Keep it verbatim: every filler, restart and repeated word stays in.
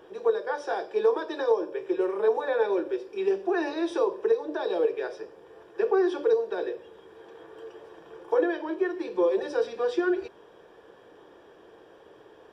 tipo en la casa, que lo maten a golpes, que lo remuelan a golpes. Y después de eso, pregúntale a ver qué hace. Después de eso, pregúntale. Poneme cualquier tipo en esa situación y